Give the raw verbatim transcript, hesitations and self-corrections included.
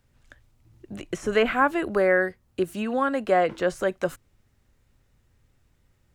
th- so they have it where if you want to get just like the